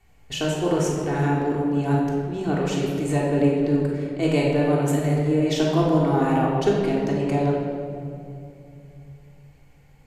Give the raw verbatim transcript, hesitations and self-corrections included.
És az orosz-ukrán háború miatt viharos évtizedbe léptünk, egekbe van az energia és a gabona ára, csökkenteni kell a